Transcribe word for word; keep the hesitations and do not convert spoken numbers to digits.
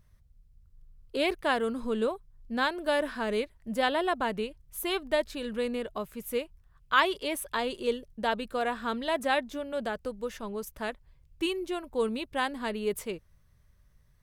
এর কারণ হল নানগারহারের জালালাবাদে সেভ দ্য চিলড্রেনের অফিসে আইএসআইএল দাবি করা হামলা যার জন্য দাতব্য সংস্থার তিনজন কর্মী প্রাণ হারিয়েছে।